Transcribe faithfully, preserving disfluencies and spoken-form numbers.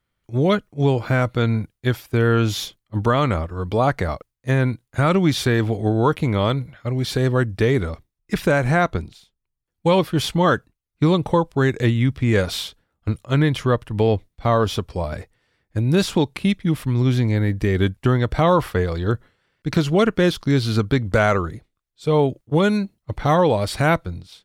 What will happen if there's a brownout or a blackout? And how do we save what we're working on? How do we save our data if that happens? Well, if you're smart, you'll incorporate a U P S, an uninterruptible power supply. And this will keep you from losing any data during a power failure, because what it basically is is a big battery. So when a power loss happens,